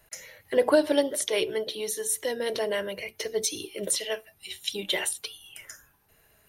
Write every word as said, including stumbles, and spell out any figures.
An equivalent statement uses thermodynamic activity instead of fugacity.